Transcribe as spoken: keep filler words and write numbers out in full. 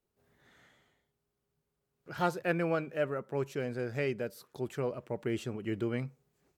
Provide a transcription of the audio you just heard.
Has anyone ever approached you and said, "Hey, that's cultural appropriation, what you're doing"?